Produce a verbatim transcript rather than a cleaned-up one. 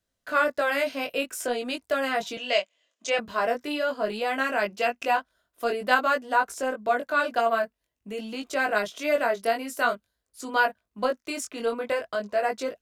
खाळ तळें हें एक सैमीक तळें आशिल्लें जें भारतीय हरियाणा राज्यांतल्या फरीदाबाद लागसार बडखाल गांवांत दिल्लीच्या राश्ट्रीय राजधानी सावन सुमार बत्तीस किलोमीटर अंतराचेर